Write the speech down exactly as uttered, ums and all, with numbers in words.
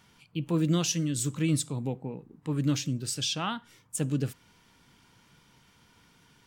І по відношенню з українського боку, по відношенню до США, це буде